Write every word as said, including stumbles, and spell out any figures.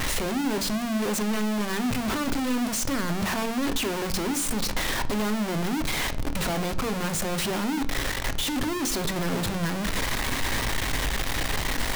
thing that you as a young man can hardly understand how natural it is that a young woman, if I may call myself young, should also to an old man.